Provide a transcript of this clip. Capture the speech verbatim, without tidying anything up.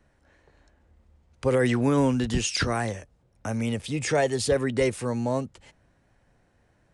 But are you willing to just try it? I mean, if you try this every day for a month,